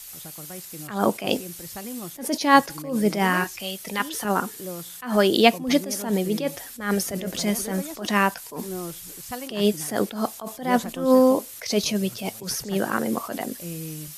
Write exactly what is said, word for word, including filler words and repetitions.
Ale OK. Na začátku videa Kate napsala: Ahoj, jak můžete sami vidět, mám se dobře, jsem v pořádku. Kate se u toho opravdu křečovitě usmívá mimochodem.